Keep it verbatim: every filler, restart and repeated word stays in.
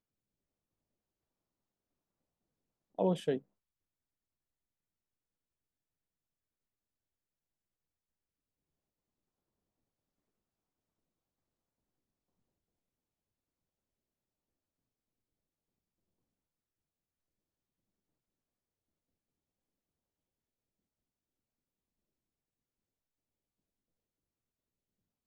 অবশ্যই।